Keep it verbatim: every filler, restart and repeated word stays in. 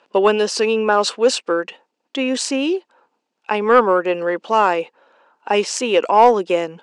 But when the Singing Mouse whispered, "Do you see?" I murmured in reply, "I see it all again."